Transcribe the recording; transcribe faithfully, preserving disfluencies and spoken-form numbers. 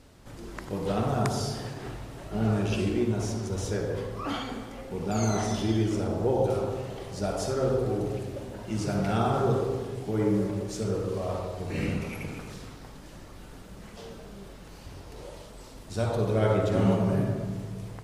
Od danas on ne živi nas za sebe. Od danas živi za Boga, za crkvu i za narod kojim crkva povijena. Zato, dragi đavome,